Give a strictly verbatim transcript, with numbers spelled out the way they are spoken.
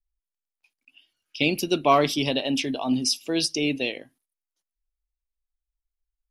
Came to the bar he had entered on his first day there.